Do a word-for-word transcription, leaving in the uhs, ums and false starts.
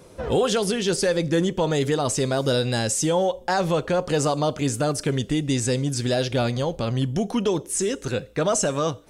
Aujourd'hui, je suis avec Denis Pomainville, ancien maire de la Nation, avocat, présentement président du comité des Amis du village Gagnon, parmi beaucoup d'autres titres. Comment ça va?